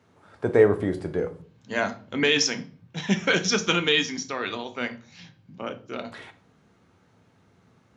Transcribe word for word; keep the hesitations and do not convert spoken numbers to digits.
that they refuse to do. Yeah, amazing. It's just an amazing story, the whole thing. But uh...